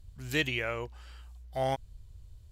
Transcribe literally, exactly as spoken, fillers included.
video on